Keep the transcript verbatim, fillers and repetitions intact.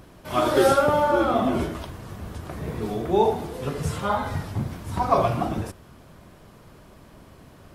아, 이렇게 오고 이렇게 사, 사가 맞나?